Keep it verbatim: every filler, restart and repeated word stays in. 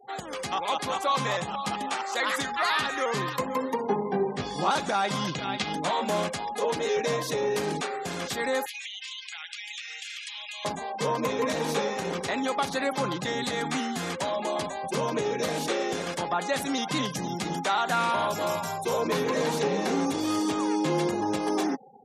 Wọ́n kó tọ́mẹ̀, ṣẹ́yìn ráàlú. Wàá gbà yìí, ọmọ tó mèrè ṣe. Ṣeré fún ọmọ tó mèrè ṣe. Ẹni ó bá ṣeré fún ní délé wí. Ọmọ tó mèrè ṣe. Ọba jẹ́ sí mi kí n jù dáadáa. Ọmọ tó mèrè ṣe.